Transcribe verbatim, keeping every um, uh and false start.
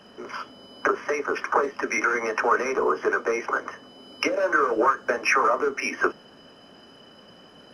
The safest place to be during a tornado is in a basement. Get under a workbench or other piece of